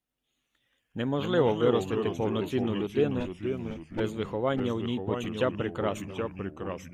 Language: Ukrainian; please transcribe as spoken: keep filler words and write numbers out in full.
Неможливо виростити повноцінну людину без виховання у ній почуття прекрасного.